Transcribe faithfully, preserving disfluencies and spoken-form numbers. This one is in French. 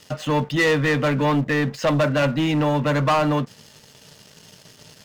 Pieve, Vergonte, San Bernardino, Verbano.